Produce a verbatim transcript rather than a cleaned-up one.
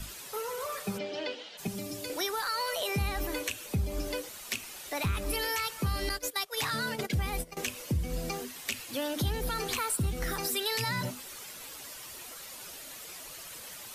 We were only eleven, but acting like grown-ups, like we are in the present. Drinking from plastic cups, singing love.